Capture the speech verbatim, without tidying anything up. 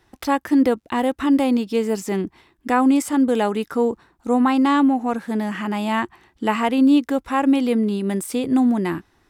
बाथ्रा खोन्दोब आरो फान्दायनि गेजेरजों गावनि सानबोलावरिखौ रमायना महर होनो हानाया लाहारीनि गोफार मेलेमनि मोनसे नमुना।